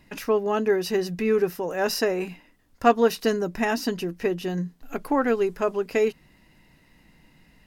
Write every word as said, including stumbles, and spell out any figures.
Natural Wonders, his beautiful essay, published in the Passenger Pigeon, a quarterly publication.